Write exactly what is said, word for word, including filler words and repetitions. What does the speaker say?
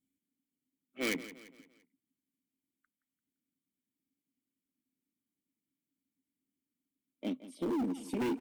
はい。あ、そう、それ、